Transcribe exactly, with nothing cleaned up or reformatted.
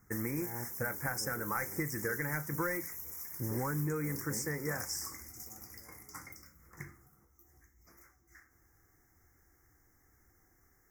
and me that I pass down to my kids if they're going to have to break? One million percent yes.